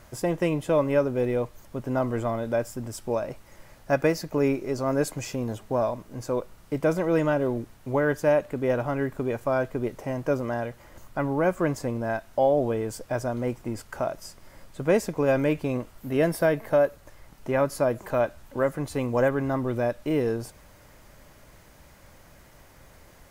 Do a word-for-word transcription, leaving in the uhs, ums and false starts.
The same thing you saw in the other video with the numbers on it, that's the display. That basically is on this machine as well. And so it doesn't really matter where it's at. Could be at one hundred, could be at five, could be at ten, doesn't matter. I'm referencing that always as I make these cuts. So basically I'm making the inside cut, the outside cut, referencing whatever number that is.